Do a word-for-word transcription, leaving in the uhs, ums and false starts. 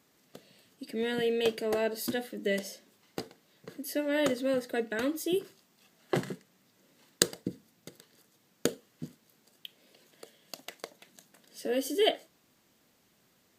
You can really make a lot of stuff with this. It's alright as well, it's quite bouncy. So this is it.